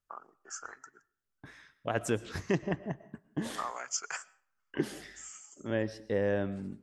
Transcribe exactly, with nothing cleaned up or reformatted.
آه، كسر انت كده. واحد صفر. اه واحد صفر. ماشي. أم...